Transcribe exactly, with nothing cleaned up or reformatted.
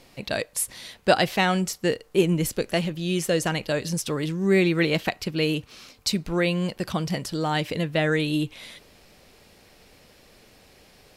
anecdotes. But I found that in this book, they have used those anecdotes and stories really, really effectively to bring the content to life in a very